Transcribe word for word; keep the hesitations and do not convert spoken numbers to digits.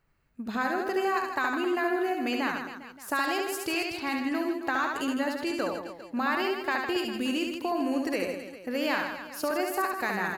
ᱵᱷᱟᱨᱚᱛ ᱨᱮᱭᱟᱜ ᱛᱟᱢᱤᱞᱱᱟᱲᱩ ᱨᱮ ᱢᱮᱱᱟᱜ ᱥᱟᱞᱮᱢ ᱥᱴᱮᱴ ᱦᱮᱱᱰᱞᱩᱢ ᱛᱟᱸᱛ ᱤᱱᱰᱟᱥᱴᱨᱤ ᱫᱚ ᱢᱟᱨᱮᱱ ᱠᱟᱹᱴᱤᱡ ᱵᱤᱨᱤᱫ ᱠᱚ ᱢᱩᱫᱽᱨᱮ ᱨᱮᱭᱟᱜ ᱥᱚᱨᱮᱥᱟᱜ ᱠᱟᱱᱟ ᱾